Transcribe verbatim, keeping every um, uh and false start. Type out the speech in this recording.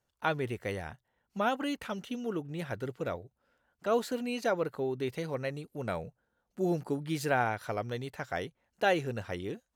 आमेरिकाया माब्रै थामथि मुलुगनि हादोरफोराव गावसोरनि जाबोरखौ दैथायहरनायनि उनाव बुहुमखौ गिज्रा खालामनायनि थाखाय दाय होनो हायो?